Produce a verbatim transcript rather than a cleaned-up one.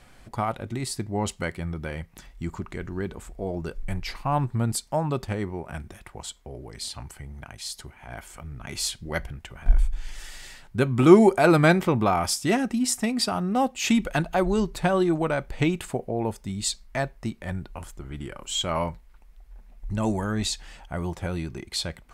card, at least it was back in the day, you could get rid of all the enchantments on the table, and that was always something nice to have, a nice weapon to have. The blue Elemental Blast. Yeah, these things are not cheap, and I will tell you what I paid for all of these at the end of the video. So no worries, I will tell you the exact